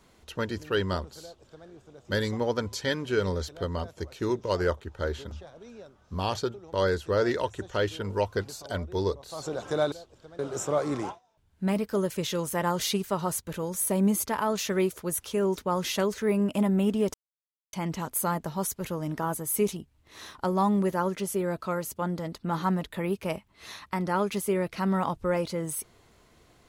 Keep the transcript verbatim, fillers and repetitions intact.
twenty-three months, meaning more than ten journalists per month are killed by the occupation, martyred by Israeli occupation rockets and bullets. Medical officials at Al-Shifa Hospital say Mister Al-Sharif was killed while sheltering in a media tent outside the hospital in Gaza City, along with Al Jazeera correspondent Mohammed Karike and Al Jazeera camera operators